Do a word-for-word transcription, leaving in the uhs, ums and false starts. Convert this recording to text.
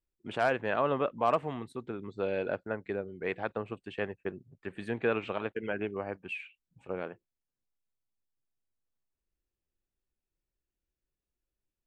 مش عارف يعني، اول ما ب- بعرفهم من صوت المس... الافلام كده من بعيد، حتى ما شفتش يعني فيلم التلفزيون كده لو شغال لي فيلم قديم ما بحبش اتفرج عليه.